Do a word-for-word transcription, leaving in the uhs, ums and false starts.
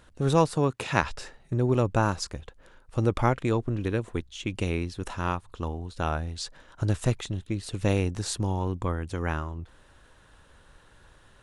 There was also a cat in a willow basket, from the partly opened lid of which she gazed with half-closed eyes, and affectionately surveyed the small birds around.